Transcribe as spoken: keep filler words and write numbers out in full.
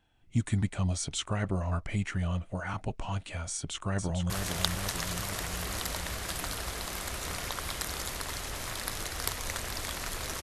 You can become a subscriber on our Patreon or Apple Podcasts subscriber only.